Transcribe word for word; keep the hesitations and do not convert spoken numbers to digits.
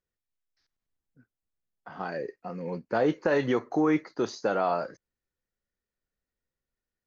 はい。あの、大体旅行行くとしたら、